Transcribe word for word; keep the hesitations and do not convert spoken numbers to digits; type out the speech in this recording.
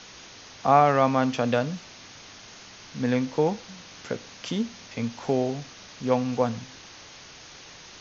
R. Ramachandran, Milenko Prvacki and Koh Yong Guan.